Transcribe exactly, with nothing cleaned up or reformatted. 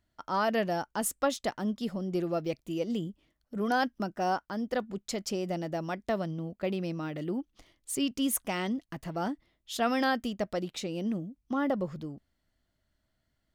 ಆರರ ಅಸ್ಪಷ್ಟ ಅಂಕಿ ಹೊಂದಿರುವ ವ್ಯಕ್ತಿಯಲ್ಲಿ ಋಣಾತ್ಮಕ ಅಂತ್ರಪುಚ್ಛಛೇದನದ ಮಟ್ಟವನ್ನು ಕಡಿಮೆ ಮಾಡಲು ಸಿಟಿ ಸ್ಕ್ಯಾನ್ ಅಥವಾ ಶ್ರವಣಾತೀತ ಪರೀಕ್ಷೆಯನ್ನು ಮಾಡಬಹುದು.